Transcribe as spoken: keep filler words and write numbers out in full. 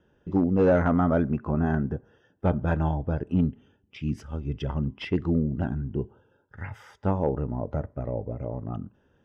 گونه در هم عمل می کنند و بنابراین چیزهای جهان چگونه اند و رفتار ما در برابر آنان